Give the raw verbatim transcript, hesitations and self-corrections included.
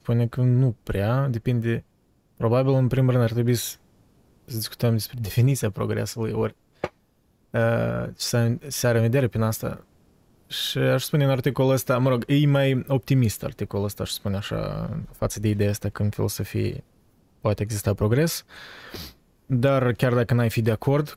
Spune că nu prea, depinde. Probabil, în primul rând, ar trebui să, să discutăm despre definiția progresului, ori uh, să se are în vedere prin asta. Și aș spune în articolul ăsta, mă rog, e mai optimist articolul ăsta, aș spune așa, față de ideea asta că în filosofie poate exista progres. Dar chiar dacă n-ai fi de acord